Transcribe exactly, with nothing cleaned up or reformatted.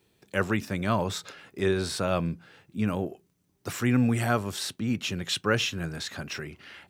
Everything else is, um, you know, the freedom we have of speech and expression in this country.